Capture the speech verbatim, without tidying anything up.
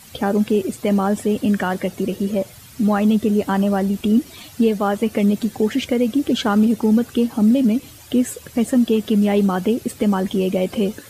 हथियारों के इस्तेमाल से इनकार करती रही है। मुआयने के लिए आने वाली टीम ये वाज़ेह करने की कोशिश करेगी कि शामी हुकूमत के हमले में किस किस्म के कीमियाई मादे इस्तेमाल किए गए थे।